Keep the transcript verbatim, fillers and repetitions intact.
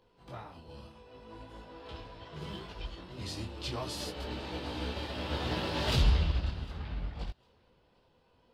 Power. Is it just?